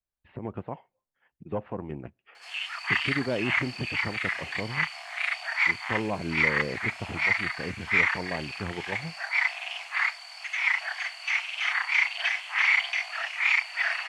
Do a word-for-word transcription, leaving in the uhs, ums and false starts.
السمكه صح، زفر منك. تبتدي بقى ايه، تمسك السمكه تقشرها وتطلع ال- تفتح البطن بتاعتها كده، تطلع اللي فيها بالراحه.